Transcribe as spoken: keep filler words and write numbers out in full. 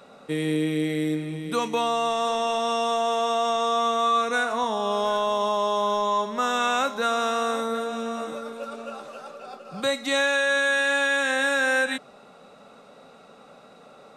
دوباره آمدم به